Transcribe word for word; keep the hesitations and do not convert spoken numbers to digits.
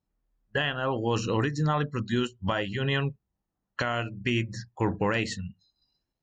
Diamel was originally produced by Union Carbide Corporation.